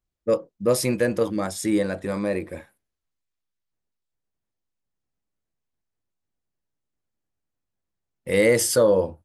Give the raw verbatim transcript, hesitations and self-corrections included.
Do- dos intentos más, sí, en Latinoamérica. Eso.